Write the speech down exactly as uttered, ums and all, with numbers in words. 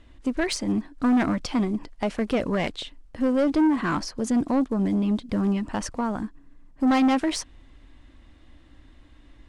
The person, owner or tenant, I forget which, who lived in the house was an old woman named Doña Pascuala, whom I never saw